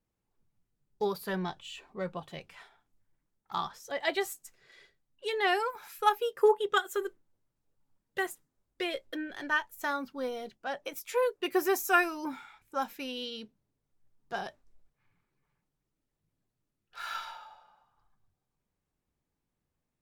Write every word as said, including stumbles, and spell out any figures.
or so much robotic ass. I, I just, you know, fluffy corky butts are the best bit, and, and that sounds weird, but it's true because they're so fluffy, but